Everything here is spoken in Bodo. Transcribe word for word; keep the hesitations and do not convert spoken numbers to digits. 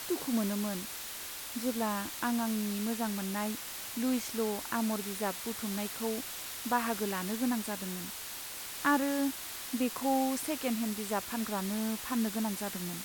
दुखु मोनोमोन जेब्ला आं आंनि मोजां मोननाय लुइस ल'आम'र बिजाब बुथुमनायखौ बाहागो लानो गोनां जादोंमोन आरो बेखौ सेकेन्ड हेन्ड बिजाब फानग्रानो फान्नो गोनां जादोंमोन।